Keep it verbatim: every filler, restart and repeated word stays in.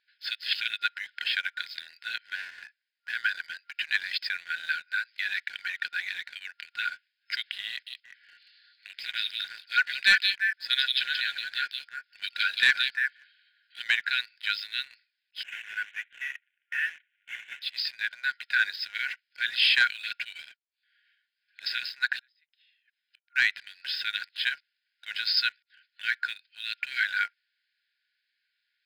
Satışlarını da büyük başarı kazandı ve hemen hemen bütün eleştirmenlerden gerek Amerika'da gerek Avrupa'da çok iyi notlar aldılar. Albümde sanatçının yanında vokalde Amerikan cazının son dönemdeki en ilginç isimlerinden bir tanesi var. Alicia Olatuva. Esasında klasik opera eğitim almış sanatçı. Kocası Michael Olatuva ile